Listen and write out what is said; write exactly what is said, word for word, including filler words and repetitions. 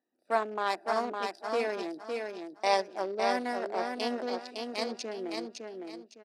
from my own experience as a learner of English and German.